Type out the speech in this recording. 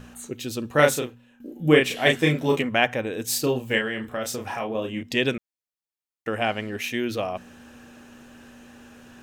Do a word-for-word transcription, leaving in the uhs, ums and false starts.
which is impressive. Which I think, looking back at it, it's still very impressive how well you did in after having your shoes off.